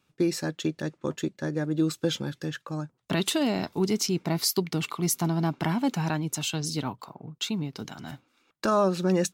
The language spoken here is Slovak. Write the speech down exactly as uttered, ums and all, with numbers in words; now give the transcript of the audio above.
písať, čítať, počítať a byť úspešné v tej škole. Prečo je u detí pre vstup do školy stanovená práve tá hranica šesť rokov? Čím je to dané? To sme